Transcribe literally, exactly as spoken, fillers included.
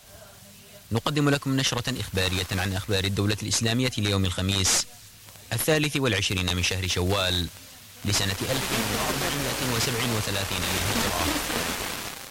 نقدم لكم نشرة إخبارية عن أخبار الدولة الإسلامية ليوم الخميس الثالث والعشرين من شهر شوال لسنة ألف وأربعمائة وسبع وثلاثين للهجرة.